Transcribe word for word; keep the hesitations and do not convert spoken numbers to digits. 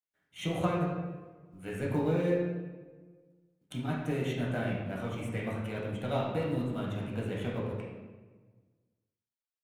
שוחד, וזה קורה כמעט שנתיים לאחר שהסתיימה חקירת המשטרה, הרבה מאוד זמן שאני כזה יושב בפרקליטות.